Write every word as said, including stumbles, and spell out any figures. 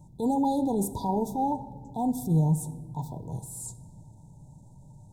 in a way that is powerful and feels effortless.